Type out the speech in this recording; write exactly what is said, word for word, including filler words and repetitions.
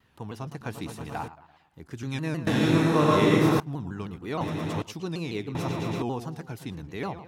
제품을 선택할 수 있습니다. 그 중에는 예금은 물론이고요, 저축은행의 예금 상품도 선택할 수 있는데요.